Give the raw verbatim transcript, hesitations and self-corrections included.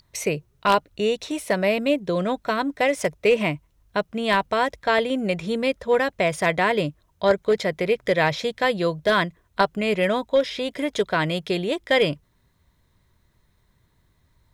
से आप एक ही समय में दोनों काम कर सकते हैं, अपनी आपातकालीन निधि में थोड़ा पैसा डालें और कुछ अतिरिक्त राशि का योगदान अपने ऋणों को शीघ्र चुकाने के लिए करें।